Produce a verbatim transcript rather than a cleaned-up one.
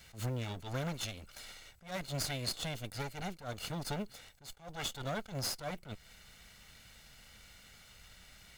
of renewable energy. The agency's chief executive, Doug Hilton, has published an open statement